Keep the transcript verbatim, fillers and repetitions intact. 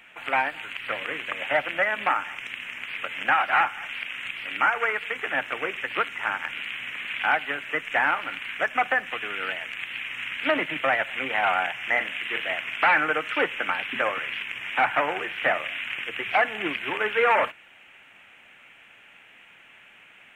Lines and stories they have in their minds, but not ours. In my way of thinking, that's a waste of good time. I'll just sit down and let my pencil do the rest. Many people ask me how I managed to give that fine little twist to my story. I always tell them that the unusual is the ordinary.